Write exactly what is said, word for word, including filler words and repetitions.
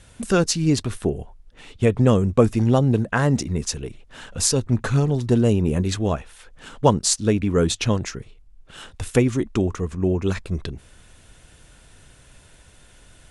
Thirty years before, he had known, both in London and in Italy, a certain Colonel Delaney and his wife, once Lady Rose Chantry, the favourite daughter of Lord Lackington.